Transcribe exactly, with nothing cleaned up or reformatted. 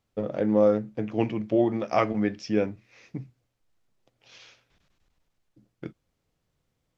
äh, einmal in Grund und Boden argumentieren.